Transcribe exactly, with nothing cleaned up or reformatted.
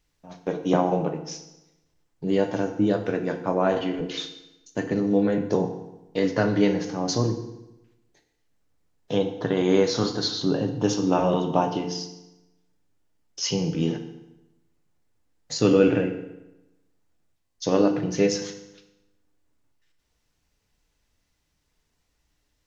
Perdía hombres, día tras día perdía caballos, hasta que en un momento él también estaba solo, entre esos desos- desolados valles sin vida. Solo el rey, solo la princesa.